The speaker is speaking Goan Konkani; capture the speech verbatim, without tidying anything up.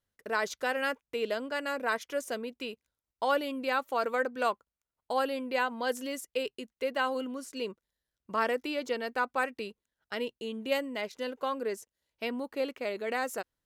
राजकारणांत तेलंगाना राष्ट्र समिती, all India forward block, all India Majlis ए इत्तेहादुल मुस्लीम, भारतीय जनता पार्टी आनी इंडियन नॅशनल काँग्रेस हे मुखेल खेळगडे आसात.